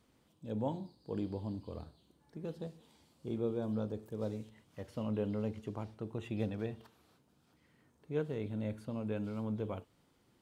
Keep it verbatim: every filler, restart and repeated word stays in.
এবং পরিবহন করা। ঠিক আছে, এইভাবে আমরা দেখতে পারি অ্যাক্সন ও ডেনড্রনে কিছু পার্থক্য শিখে নেবে। ঠিক আছে, এখানে অ্যাক্সন ও ডেনড্রনের মধ্যে